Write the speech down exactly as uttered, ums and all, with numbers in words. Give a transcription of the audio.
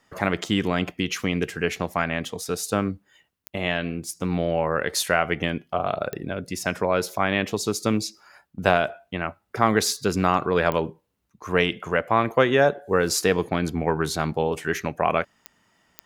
kind of a key link between the traditional financial system and the more extravagant, uh, you know, decentralized financial systems that, you know, Congress does not really have a great grip on quite yet, whereas stablecoins more resemble traditional products.